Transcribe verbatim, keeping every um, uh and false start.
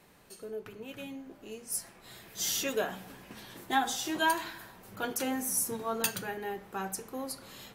we're going to be needing is sugar. Now sugar contains smaller granite particles